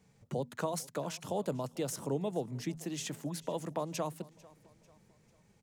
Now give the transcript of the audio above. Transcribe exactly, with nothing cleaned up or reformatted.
Podcast-Gast gekommen, der Matthias Krumme, der beim Schweizerischen Fußballverband arbeitet.